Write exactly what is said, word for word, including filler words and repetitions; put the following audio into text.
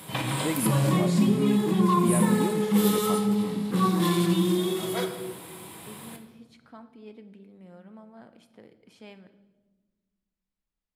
Nereye gidiyorsun? Bir yer biliyor musun? Hiç kamp yeri bilmiyorum ama işte şey mi?